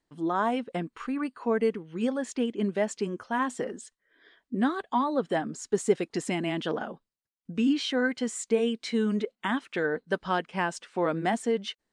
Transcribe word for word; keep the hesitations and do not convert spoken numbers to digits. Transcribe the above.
live and pre-recorded real estate investing classes, not all of them specific to San Angelo. Be sure to stay tuned after the podcast for a message